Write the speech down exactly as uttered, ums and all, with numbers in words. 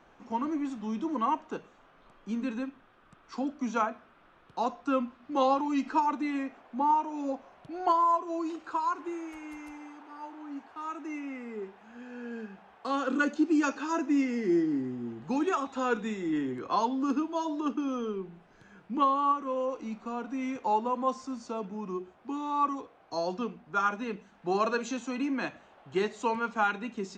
Konami bizi duydu mu? Ne yaptı? İndirdim. Çok güzel. Attım. Mauro Icardi. Mauro. Mauro Icardi. Mauro Icardi. Aa, rakibi yakardı. Golü atardı. Allah'ım Allah'ım. Mauro Icardi, alamazsın sen bunu. Mauro. Aldım, verdim. Bu arada bir şey söyleyeyim mi? Getson ve Ferdi kesin